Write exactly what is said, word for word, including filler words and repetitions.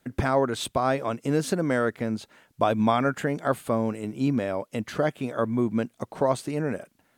power to spy on innocent Americans by monitoring our phone and email and tracking our movement across the internet.